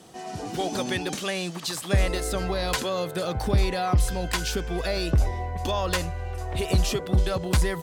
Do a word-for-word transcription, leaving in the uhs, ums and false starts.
Woke up in the plane, we just landed somewhere above the equator. I'm smoking triple A, ballin', hitting triple doubles every